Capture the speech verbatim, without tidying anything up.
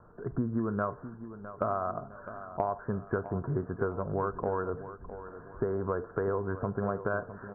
give you enough uh, options just in case it doesn't work or the save like fails or something like that.